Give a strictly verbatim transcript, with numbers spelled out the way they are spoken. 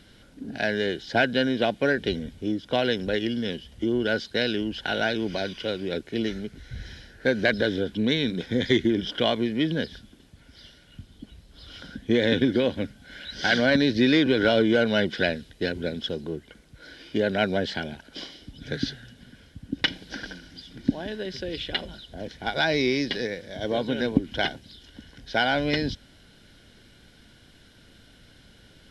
And the surgeon is operating. He is calling by illness. You rascal, you shala, you bancha, you are killing me. That doesn't mean he will stop his business. He will go on. And when he is relieved, oh, you are my friend. You have done so good. You are not my shala. That's Why do they say shala? Uh, shala is uh, abominable term. Shala means